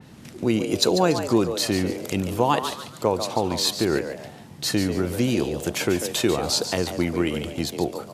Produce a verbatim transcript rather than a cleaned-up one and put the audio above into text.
We, it's always good to invite God's Holy Spirit to reveal the truth to us as we read his book.